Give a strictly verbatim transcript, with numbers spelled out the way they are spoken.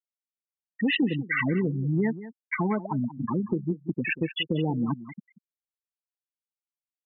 Zwischen dem Teil und mir kauert ein breite, wichtige Schriftsteller Matt